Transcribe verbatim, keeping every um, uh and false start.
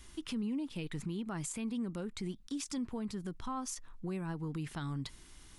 Communicate with me by sending a boat to the eastern point of the pass where I will be found.